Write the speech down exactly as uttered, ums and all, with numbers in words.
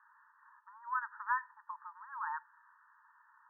and you want to prevent people from relapse,